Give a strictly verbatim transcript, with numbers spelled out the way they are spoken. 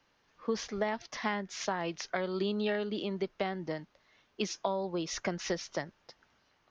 whose left-hand sides are linearly independent is always consistent.